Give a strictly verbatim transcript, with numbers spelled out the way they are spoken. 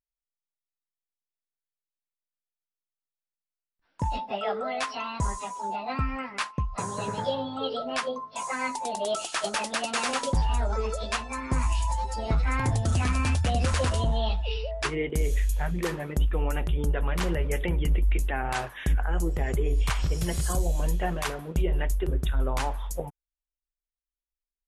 Espero mucha otra Cinderella. También me quiere me dicha pasere. Sienta mira me dicha una Cinderella. Quiero hablar pero te de. También me dicha una Cinderella. Manila ya tengo que quitar. Abu Dhabi. En la calle manda me la mudia nate bechalo.